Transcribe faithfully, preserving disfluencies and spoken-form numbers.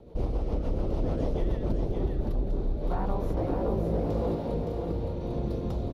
Rattlesnake.